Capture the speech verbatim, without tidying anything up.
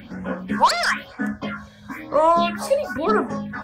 Why? Oh, I'm just getting bored of